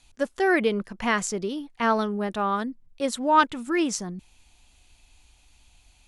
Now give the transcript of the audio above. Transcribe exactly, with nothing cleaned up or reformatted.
The third incapacity, Allen went on, is want of reason.